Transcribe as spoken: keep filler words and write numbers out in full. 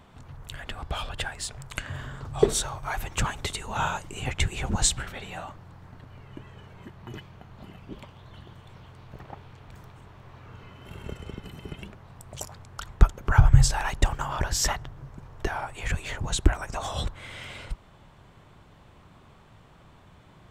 I do apologize. Also, I've been trying to do a ear-to-ear whisper video. But the problem is that I don't know how to set the ear-to-ear whisper, like the whole